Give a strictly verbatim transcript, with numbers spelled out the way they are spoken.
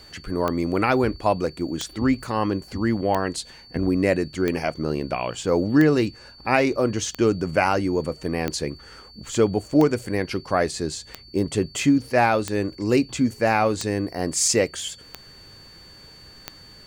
entrepreneur. I mean, when I went public, it was three common, three warrants, and we netted three and a half million dollars. So really, I understood the value of a financing. So before the financial crisis, into two thousand, late two thousand six,